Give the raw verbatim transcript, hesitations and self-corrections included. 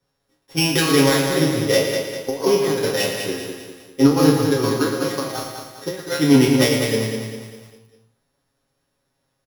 He knew they might take today, or interconnected, in order to build real trust, clear communication,